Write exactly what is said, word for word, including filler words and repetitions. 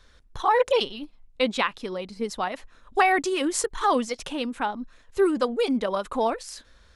"Partly," ejaculated his wife. "Where do you suppose it came from? Through the window, of course."